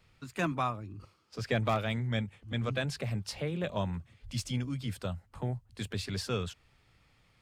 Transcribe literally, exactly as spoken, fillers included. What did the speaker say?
Så skal han bare ringe. Så skal han bare ringe, men, men hvordan skal han tale om de stigende udgifter på det specialiserede?